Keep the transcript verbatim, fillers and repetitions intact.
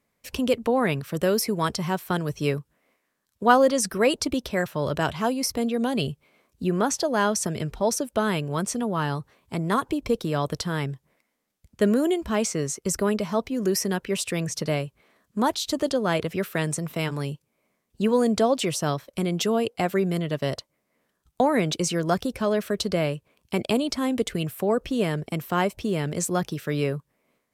can get boring for those who want to have fun with you. While it is great to be careful about how you spend your money, you must allow some impulsive buying once in a while and not be picky all the time. The moon in Pisces is going to help you loosen up your strings today, much to the delight of your friends and family. You will indulge yourself and enjoy every minute of it. Orange is your lucky color for today, and any time between four p m and five p m is lucky for you.